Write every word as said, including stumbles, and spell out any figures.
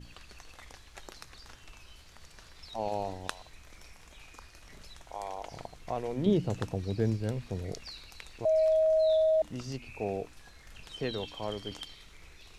ああ、ああ、あの、ニーサとかも全然、その、一時期こう、制度が変わるとき、